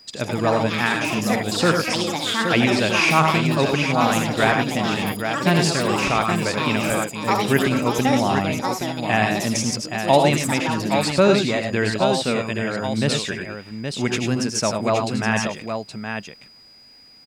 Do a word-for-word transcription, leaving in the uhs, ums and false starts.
of the relevant actions of the surface. I use a shocking opening line to grab attention, not necessarily shocking, but you know, a, a gripping opening line. Uh, and since all the information isn't exposed yet, there is also an air of mystery, which lends itself well to magic.